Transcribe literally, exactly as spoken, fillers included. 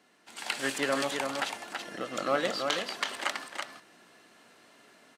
Retiramos, retiramos los manuales. manuales.